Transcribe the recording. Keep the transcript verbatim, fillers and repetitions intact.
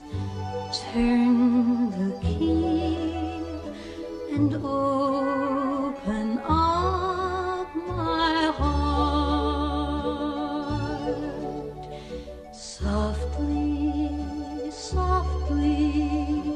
Turn the key and open up my heart softly, softly.